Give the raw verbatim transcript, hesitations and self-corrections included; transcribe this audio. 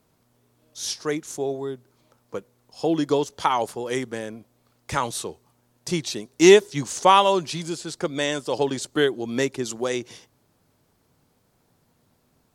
Straightforward, but Holy Ghost powerful, amen, counsel, teaching. If you follow Jesus' commands, the Holy Spirit will make his way